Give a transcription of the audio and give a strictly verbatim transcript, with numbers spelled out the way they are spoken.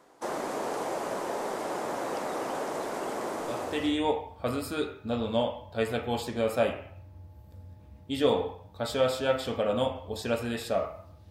バッテリーを外すなどの対策をしてください。以上、柏市役所からのお知らせでした。